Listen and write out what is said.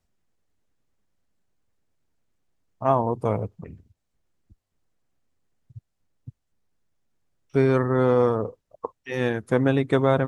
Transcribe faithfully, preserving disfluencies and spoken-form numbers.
हाँ वो तो है। फिर अ, ये फैमिली के बारे